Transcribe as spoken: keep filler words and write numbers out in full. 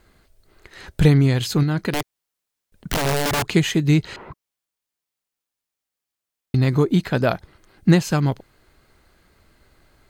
Premiersunak proroke šidi nego ikada, ne samo